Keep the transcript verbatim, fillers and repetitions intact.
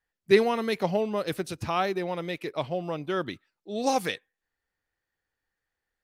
They want to make a home run. If it's a tie, they want to make it a home run derby. Love it.